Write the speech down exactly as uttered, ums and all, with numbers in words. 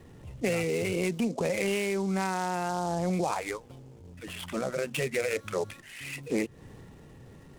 E dunque è, una, è un guaio, una tragedia vera e propria. E